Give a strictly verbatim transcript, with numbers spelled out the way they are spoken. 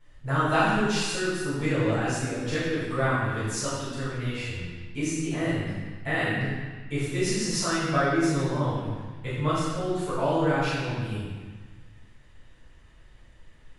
Now that which serves the will as the objective ground of its self-determination is the end, and, if this is assigned by reason alone, it must hold for all rational being.